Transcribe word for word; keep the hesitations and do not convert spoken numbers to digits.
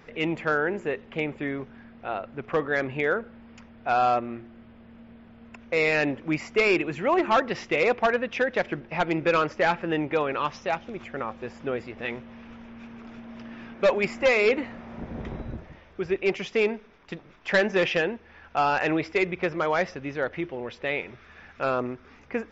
interns that came through uh, the program here. Um, and we stayed. It was really hard to stay a part of the church after having been on staff and then going off staff. Let me turn off this noisy thing. But we stayed. It was interesting to transition. Uh, and we stayed because my wife said, these are our people and we're staying. Um,